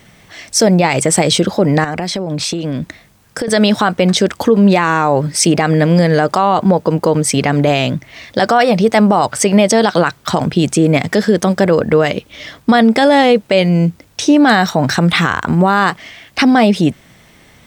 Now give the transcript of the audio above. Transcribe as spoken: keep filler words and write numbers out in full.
ส่วนใหญ่จะใส่ชุดขนนางราชวงศ์ชิงคือจะมีความเป็นชุดคลุมยาวสีดำน้ำเงินแล้วก็หมวกกลมๆสีดำแดงแล้วก็อย่างที่แต้มบอกซิกเนเจอร์หลักๆของผีจีนเนี่ยก็คือต้องกระโดดด้วยมันก็เลยเป็นที่มาของคำถามว่าทำไมผี